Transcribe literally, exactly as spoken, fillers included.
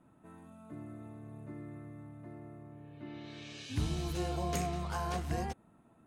Nous verrons avec